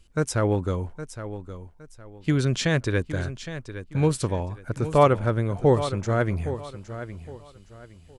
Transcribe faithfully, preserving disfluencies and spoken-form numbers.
That's how we'll go. That's how we'll go. That's how we'll go. He was enchanted at that. Most of all, at the thought of having a horse and driving him.